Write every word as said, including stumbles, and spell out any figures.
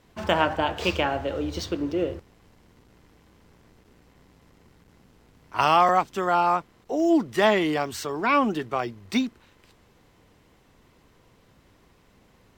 have to have that kick out of it or you just wouldn't do it. Hour after hour, all day I'm surrounded by deep